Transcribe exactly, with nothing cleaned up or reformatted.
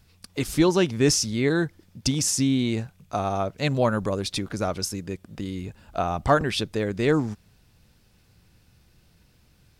it feels like this year D C uh, and Warner Brothers too, because obviously the the uh, partnership there, they're